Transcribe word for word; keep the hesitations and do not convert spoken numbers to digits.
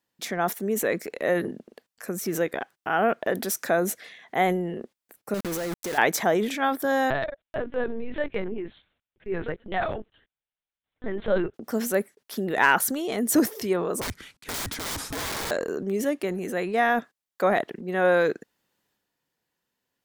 turn off the music, and because he's like, I don't, just cause, and Cliff was like, did I tell you to turn off the the music? And he's Theo was like, no. And so Cliff was like, can you ask me? And so Theo was like, can I turn off the music? And he's like, yeah, go ahead. You know,